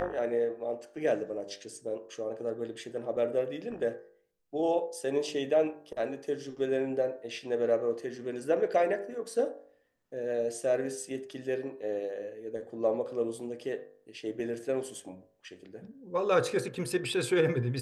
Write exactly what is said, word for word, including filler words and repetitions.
Yani mantıklı geldi bana açıkçası. Ben şu ana kadar böyle bir şeyden haberdar değilim de bu senin şeyden kendi tecrübelerinden eşinle beraber o tecrübenizden mi kaynaklı yoksa e, servis yetkililerin e, ya da kullanma kılavuzundaki şey belirtilen husus mu bu şekilde? Vallahi açıkçası kimse bir şey söylemedi. Biz